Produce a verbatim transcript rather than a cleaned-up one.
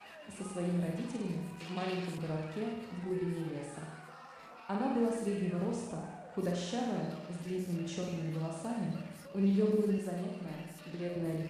со своими родителями в маленьком городке в глубине леса. Она была среднего роста, худощавая, с длинными черными волосами, у нее было незаметное бледное лицо.